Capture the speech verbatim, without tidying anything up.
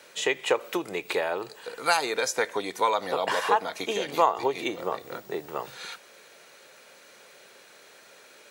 Csak tudni kell. Ráéreztek, hogy itt valamilyen ablakot hát neki kell nyitni. Így van, hogy így van, így van.